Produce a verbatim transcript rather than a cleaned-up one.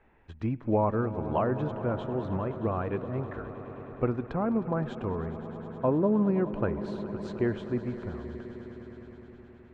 Deep water, the largest vessels might ride at anchor, but at the time of my story, a lonelier place could scarcely be found.